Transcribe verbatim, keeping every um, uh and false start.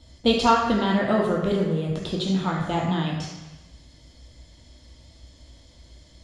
They talked the matter over bitterly at the kitchen hearth that night.